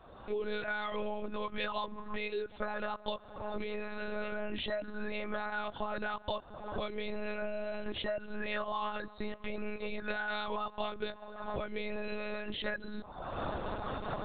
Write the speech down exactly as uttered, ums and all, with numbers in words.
قل أعوذ برب الفلق ومن شر ما خلق ومن شر غاسق إذا وقب ومن شر